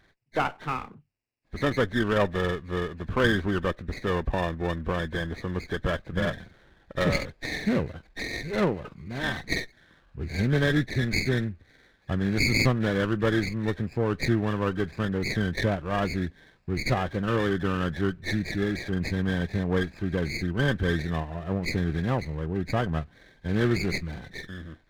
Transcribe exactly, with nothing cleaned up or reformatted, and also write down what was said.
dot com. It sounds like you derailed the, the, the praise we were about to bestow upon one Bryan Danielson. Let's get back to that. Uh, killer, killer match with him and Eddie Kingston. I mean, this is something that everybody's been looking forward to. One of our good friends here in chat, Razi, was talking earlier during our G T A stream, saying, man, I can't wait for you guys to see Rampage and all. I won't say anything else. I'm like, what are you talking about? And it was this match. Mm-hmm.